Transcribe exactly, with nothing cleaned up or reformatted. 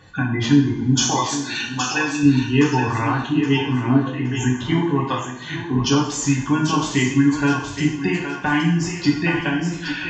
condition begins first, मतलब ये बोल रहा कि एक लूप एग्जीक्यूट होता है जब सीक्वेंस ऑफ स्टेटमेंट्स का जितने टाइम्स जितने टाइम्स